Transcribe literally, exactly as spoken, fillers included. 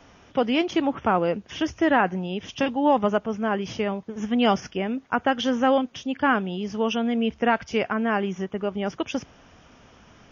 Podjęciem uchwały wszyscy radni szczegółowo zapoznali się z wnioskiem, a także z załącznikami złożonymi w trakcie analizy tego wniosku przez